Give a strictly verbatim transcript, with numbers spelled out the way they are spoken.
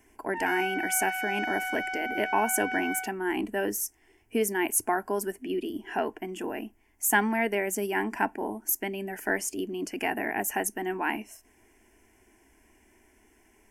or dying or suffering or afflicted, it also brings to mind those whose night sparkles with beauty, hope, and joy. Somewhere there is a young couple spending their first evening together as husband and wife.